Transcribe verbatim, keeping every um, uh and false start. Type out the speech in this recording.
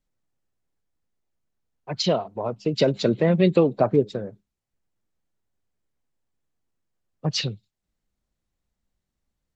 अच्छा, बहुत सही, चल चलते हैं फिर तो काफी अच्छा है। अच्छा।